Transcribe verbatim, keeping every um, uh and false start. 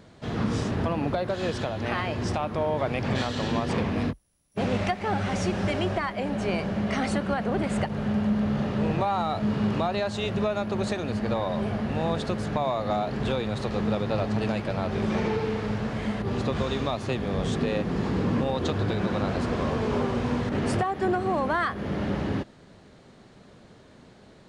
この向かい風ですからね、はい、スタートがネックになると思いますけどね。みっかかん走ってみたエンジン、感触はどうですか？まあ周り足は納得してるんですけど、もう一つパワーが上位の人と比べたら足りないかなというか、一通りまあ整備をしてもうちょっとというところなんですけど、スタートの方は